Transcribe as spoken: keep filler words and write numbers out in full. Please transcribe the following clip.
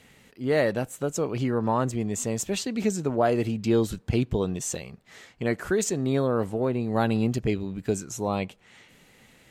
Yeah, that's that's what he reminds me in this scene, especially because of the way that he deals with people in this scene. You know, Chris and Neil are avoiding running into people because it's like,